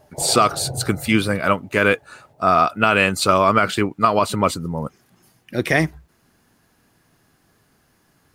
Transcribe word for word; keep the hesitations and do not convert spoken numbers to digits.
It sucks. It's confusing. I don't get it. Uh, not in. So I'm actually not watching much at the moment. Okay.